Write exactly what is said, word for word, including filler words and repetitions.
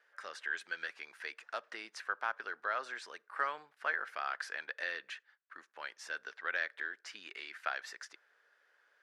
Clusters mimicking fake updates for popular browsers like Chrome, Firefox, and Edge, Proofpoint said the threat actor T A five sixty.